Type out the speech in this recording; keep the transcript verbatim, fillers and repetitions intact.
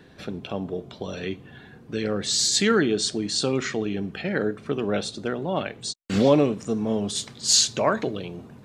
and tumble play, they are seriously socially impaired for the rest of their lives. One of the most startling